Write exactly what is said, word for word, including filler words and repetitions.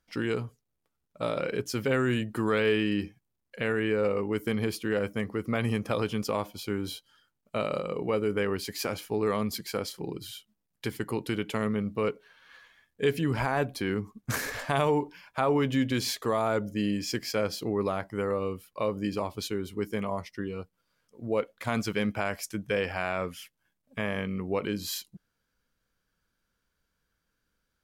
Austria. Uh, it's a very gray area within history, I think, with many intelligence officers. Uh, whether they were successful or unsuccessful is difficult to determine. But if you had to, how how would you describe the success or lack thereof of these officers within Austria? What kinds of impacts did they have, and what is